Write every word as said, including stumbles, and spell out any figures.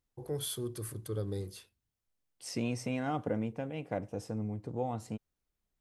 Eu consulto futuramente. Sim, sim, não, pra mim também, cara, tá sendo muito bom, assim.